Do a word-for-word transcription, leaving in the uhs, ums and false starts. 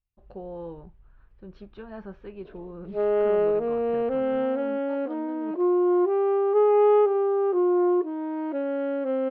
고 좀 집중해서 쓰기 좋은 그런 노래인 것 같아요.